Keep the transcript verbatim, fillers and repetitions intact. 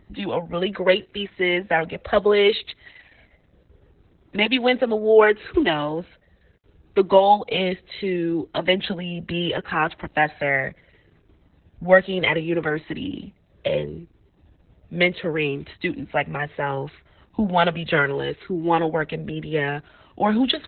do a really great thesis that'll get published, maybe win some awards, who knows. The goal is to eventually be a college professor working at a university and mentoring students like myself who want to be journalists, who want to work in media, or who just